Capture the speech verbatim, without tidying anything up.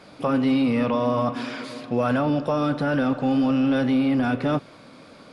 قديرا ولو قاتلكم الذين كفروا